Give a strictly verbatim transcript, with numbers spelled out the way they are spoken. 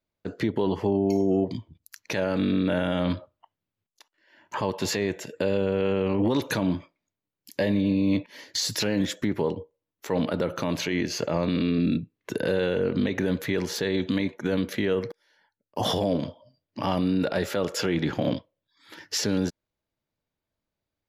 people who can, uh, how to say it, uh, welcome any strange people from other countries and uh, make them feel safe, make them feel home. And I felt really home since